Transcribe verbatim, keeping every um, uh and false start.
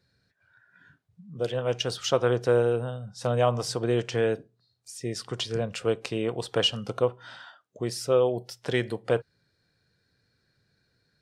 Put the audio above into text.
Вероятно вече слушателите се надявам да се убедили, че си изключителен човек и успешен такъв. Кои са от три до пет